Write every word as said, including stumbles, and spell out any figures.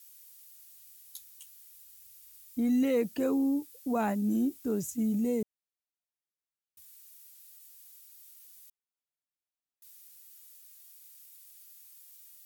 Ilé kéwú wà ní tòsí ilé mi.